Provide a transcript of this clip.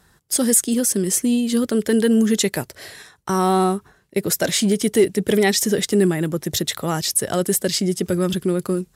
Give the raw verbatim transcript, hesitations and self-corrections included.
co hezkýho si myslí, že ho tam ten den může čekat. A jako starší děti, ty, ty prvňáčci to ještě nemají, nebo ty předškoláčci, ale ty starší děti pak vám řeknou, jako,